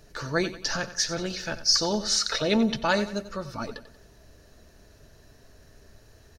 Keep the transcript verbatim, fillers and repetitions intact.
Great tax relief at source claimed by the provider.